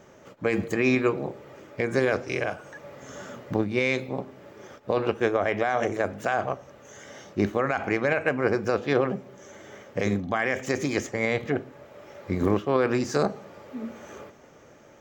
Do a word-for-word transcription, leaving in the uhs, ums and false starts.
ventríloco, gente que hacía muñecos, otros que bailaban y cantaban. Y fueron las primeras representaciones en varias tesis que se han hecho, incluso de Elisa,